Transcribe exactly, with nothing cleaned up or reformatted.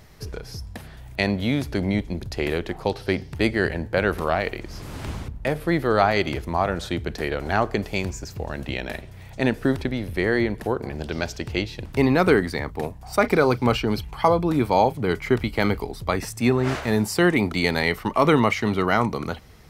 this and use the mutant potato to cultivate bigger and better varieties. Every variety of modern sweet potato now contains this foreign D N A, and it proved to be very important in the domestication. In another example, psychedelic mushrooms probably evolved their trippy chemicals by stealing and inserting D N A from other mushrooms around them that